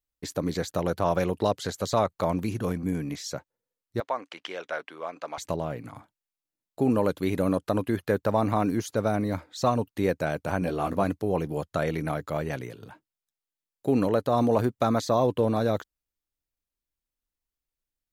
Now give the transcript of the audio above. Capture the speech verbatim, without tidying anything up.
Istamisesta olet haaveillut lapsesta saakka on vihdoin myynnissä, ja pankki kieltäytyy antamasta lainaa. Kun olet vihdoin ottanut yhteyttä vanhaan ystävään ja saanut tietää, että hänellä on vain puoli vuotta elinaikaa jäljellä. Kun olet aamulla hyppäämässä autoon ajaksi